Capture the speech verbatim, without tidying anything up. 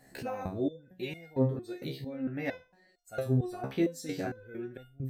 Klar, Ruhm, Ehre und unser Ich wollen mehr. Seit Homo sapiens sich an Höhlenwänden